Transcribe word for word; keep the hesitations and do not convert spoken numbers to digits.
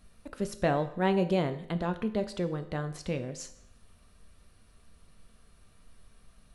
Breakfast bell rang again, and Doctor Dexter went downstairs.